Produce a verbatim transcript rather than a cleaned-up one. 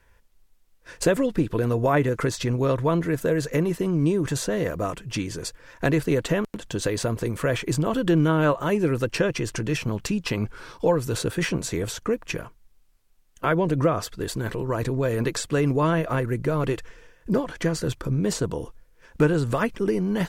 Several people in the wider Christian world wonder if there is anything new to say about Jesus, and if the attempt to say something fresh is not a denial either of the Church's traditional teaching or of the sufficiency of Scripture. I want to grasp this nettle right away and explain why I regard it not just as permissible, but as vitally necessary